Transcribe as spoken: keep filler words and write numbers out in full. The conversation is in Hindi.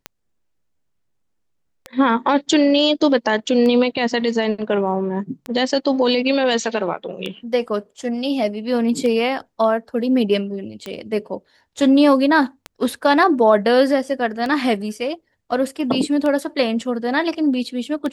हाँ, और चुन्नी तो बता, चुन्नी में कैसा डिजाइन करवाऊं मैं? जैसा तू बोलेगी मैं वैसा करवा दूंगी। देखो, चुन्नी हैवी भी होनी चाहिए और थोड़ी मीडियम भी होनी चाहिए। देखो, चुन्नी होगी ना, उसका ना बॉर्डर्स ऐसे कर देना हैवी से, और उसके बीच में थोड़ा सा प्लेन छोड़ देना, लेकिन बीच बीच में कुछ